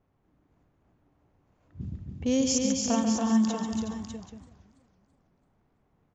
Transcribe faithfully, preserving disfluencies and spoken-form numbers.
Песня про Надю.